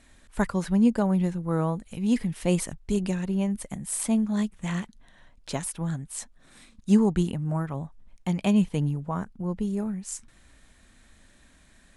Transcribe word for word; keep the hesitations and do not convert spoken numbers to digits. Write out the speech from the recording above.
Freckles, when you go into the world, if you can face a big audience and sing like that just once, you will be immortal, and anything you want will be yours.